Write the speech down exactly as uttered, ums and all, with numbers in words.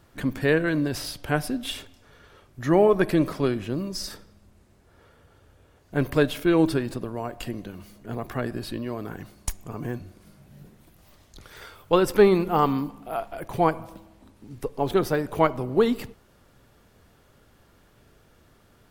compare in this passage, draw the conclusions, and pledge fealty to the right kingdom. And I pray this in your name. Amen. Well, it's been um, uh, quite, I was going to say quite the week.